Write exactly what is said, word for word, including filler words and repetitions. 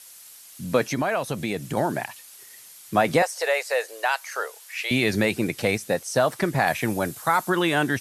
But you might also be a doormat. My guest today says not true. She is making the case that self-compassion, when properly understood,